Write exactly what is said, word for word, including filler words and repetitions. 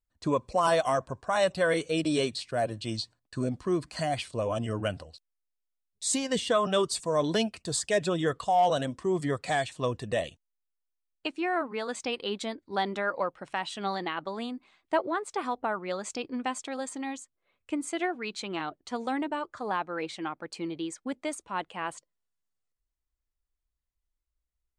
to apply our proprietary eighty-eight strategies to improve cash flow on your rentals. See the show notes for a link to schedule your call and improve your cash flow today. If you're a real estate agent, lender, or professional in Abilene that wants to help our real estate investor listeners, consider reaching out to learn about collaboration opportunities with this podcast